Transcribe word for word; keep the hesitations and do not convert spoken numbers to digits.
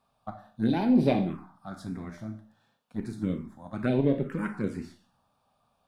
Langsamer als in Deutschland geht es nirgendwo. Aber darüber beklagt er sich.